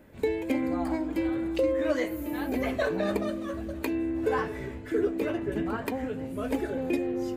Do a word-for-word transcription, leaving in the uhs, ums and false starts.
黒です。なんで？ブラック。黒ブラック。真っ黒です。真っ黒。